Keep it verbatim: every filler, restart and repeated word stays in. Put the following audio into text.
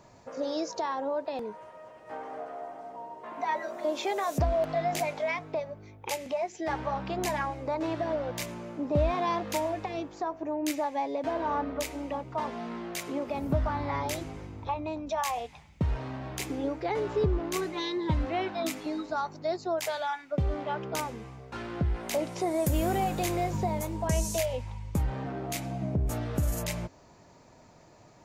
three-star hotel. The location of the hotel is attractive and guests love walking around the neighborhood. There are four types of rooms available on booking dot com. You can book online and enjoy it. You can see more than one hundred reviews of this hotel on booking dot com. Its review rating is seven point eight.